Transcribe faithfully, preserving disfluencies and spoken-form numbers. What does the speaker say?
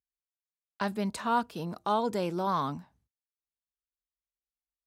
I've been talking all day long.